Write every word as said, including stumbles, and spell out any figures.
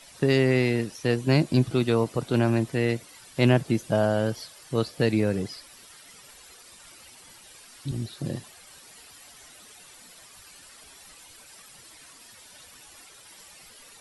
Se- Cesne influyó oportunamente en artistas posteriores. No sé.